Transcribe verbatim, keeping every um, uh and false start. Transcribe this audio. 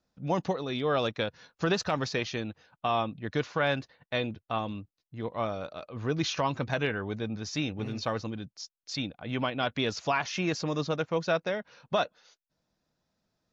more importantly, you're like a, for this conversation, um, you're a good friend, and um, you're a, a really strong competitor within the scene, within mm. the Star Wars Limited scene. You might not be as flashy as some of those other folks out there, but